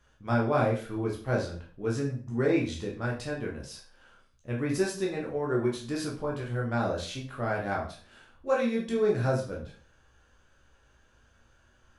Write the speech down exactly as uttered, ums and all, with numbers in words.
My wife, who was present, was enraged at my tenderness, and resisting an order which disappointed her malice, she cried out, "What are you doing, husband?"